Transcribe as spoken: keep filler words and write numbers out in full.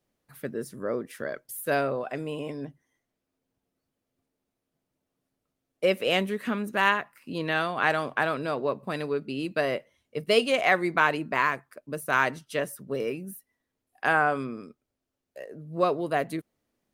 for this road trip. So, I mean, if Andrew comes back, you know, I don't, I don't know at what point it would be, but if they get everybody back besides just Wiggs, um, what will that do?